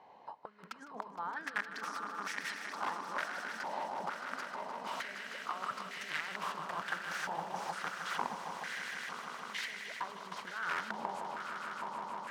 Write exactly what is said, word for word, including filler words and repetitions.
Und mit diesem Roman landest du plötzlich Freiburg, Shelley auch die dynamischen Worte des Songs, Shelley eigentlich war,